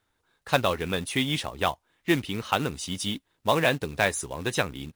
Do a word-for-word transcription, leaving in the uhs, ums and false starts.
看到人们缺医少药，任凭寒冷袭击，茫然等待死亡的降临，